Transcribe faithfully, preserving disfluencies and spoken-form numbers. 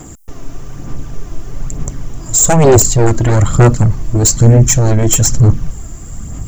Особенности матриархата в истории человечества.